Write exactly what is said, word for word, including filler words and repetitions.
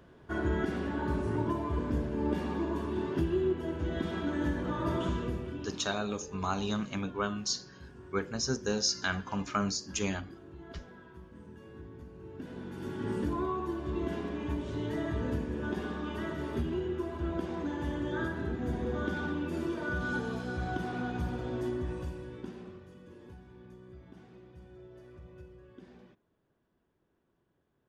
The child of Malian immigrants witnesses this and confronts Jeanne.